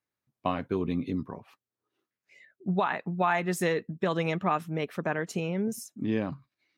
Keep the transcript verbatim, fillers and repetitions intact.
by building improv. Why? Why does it building improv make for better teams? Yeah.